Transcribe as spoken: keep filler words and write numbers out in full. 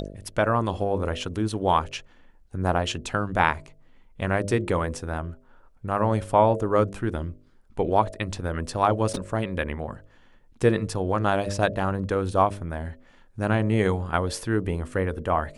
It's better on the whole that I should lose a watch than that I should turn back. And I did go into them, not only followed the road through them, but walked into them until I wasn't frightened anymore. Did it until one night I sat down and dozed off in there. Then I knew I was through being afraid of the dark.